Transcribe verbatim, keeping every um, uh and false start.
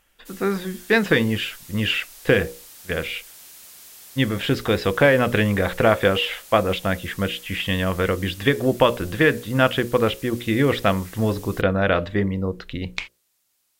To, to jest więcej niż, niż ty, wiesz. Niby wszystko jest okej, na treningach trafiasz, wpadasz na jakiś mecz ciśnieniowy, robisz dwie głupoty, dwie inaczej podasz piłki, już tam w mózgu trenera dwie minutki.